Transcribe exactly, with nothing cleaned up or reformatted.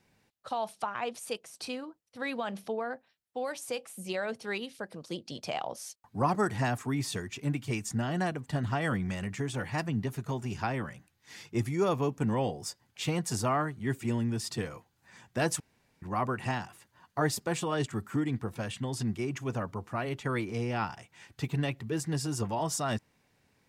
Call five six two, three one four, four six zero three for complete details. Robert Half research indicates nine out of ten hiring managers are having difficulty hiring. If you have open roles, chances are you're feeling this too. That's Robert Half. Our specialized recruiting professionals engage with our proprietary A I to connect businesses of all sizes